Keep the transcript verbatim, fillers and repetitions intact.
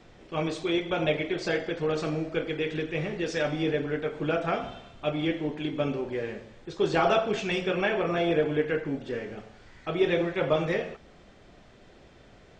तो हम इसको एक बार नेगेटिव साइड पे थोड़ा सा मूव करके देख लेते हैं। जैसे अभी ये रेगुलेटर खुला था, अब ये टोटली बंद हो गया है। इसको ज्यादा पुश नहीं करना है वरना ये रेगुलेटर टूट जाएगा। अब ये रेगुलेटर बंद है।